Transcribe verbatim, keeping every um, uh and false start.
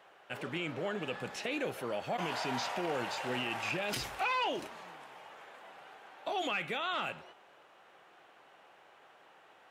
After being born with a potato for a heart, in sports where you just... Oh! Oh, my God!